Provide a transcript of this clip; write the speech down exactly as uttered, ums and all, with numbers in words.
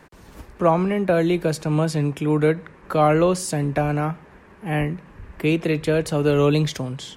Prominent early customers included Carlos Santana and Keith Richards of the Rolling Stones.